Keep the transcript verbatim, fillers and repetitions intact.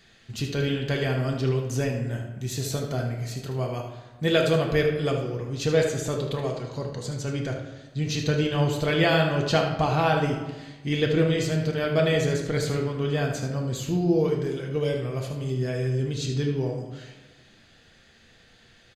un cittadino italiano, Angelo Zen, di sessanta anni, che si trovava nella zona per lavoro. Viceversa è stato trovato il corpo senza vita di un cittadino australiano, Ciampahali. Il primo ministro Anthony Albanese ha espresso le condoglianze a nome suo e del governo alla famiglia e agli amici dell'uomo.